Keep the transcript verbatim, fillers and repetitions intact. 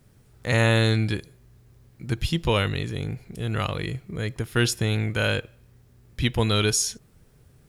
And the people are amazing in Raleigh. Like the first thing that people notice